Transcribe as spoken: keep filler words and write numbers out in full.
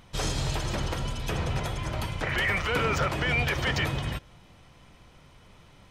The invaders have been defeated.